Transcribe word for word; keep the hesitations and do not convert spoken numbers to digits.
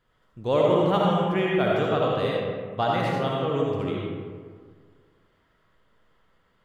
গড়বন্ধা মন্ত্ৰীৰ কাৰ্যকালতে বানে চূড়ান্ত ৰূপ ধৰিল।